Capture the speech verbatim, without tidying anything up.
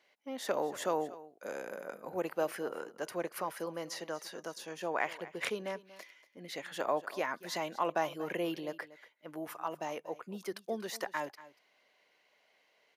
Hè, zo zo, eh, hoor ik wel veel dat hoor ik van veel mensen dat ze dat ze zo eigenlijk beginnen. En dan zeggen ze ook: "Ja, we zijn allebei heel redelijk en we hoeven allebei ook niet het onderste uit